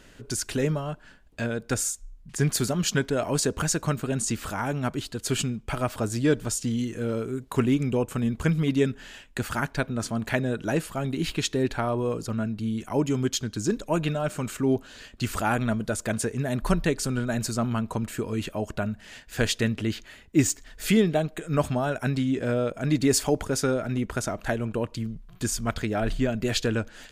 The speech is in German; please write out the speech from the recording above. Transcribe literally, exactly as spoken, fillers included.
Disclaimer, äh, das sind Zusammenschnitte aus der Pressekonferenz. Die Fragen habe ich dazwischen paraphrasiert, was die äh, Kollegen dort von den Printmedien gefragt hatten. Das waren keine Live-Fragen, die ich gestellt habe, sondern die Audiomitschnitte sind original von Flo. Die Fragen, damit das Ganze in einen Kontext und in einen Zusammenhang kommt, für euch auch dann verständlich ist. Vielen Dank nochmal an die, äh, an die D S V-Presse, an die Presseabteilung dort, die das Material hier an der Stelle